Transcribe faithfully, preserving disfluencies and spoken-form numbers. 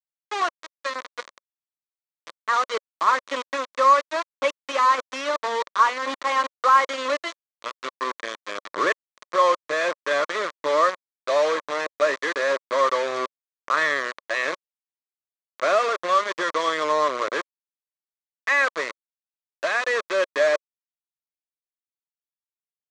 How did marching through Georgia take the idea of iron pants riding with it? Written protest, Debbie, of course. It's always my pleasure to escort old iron pants. Well, as long as you're going along with it. Happy. That is the debt.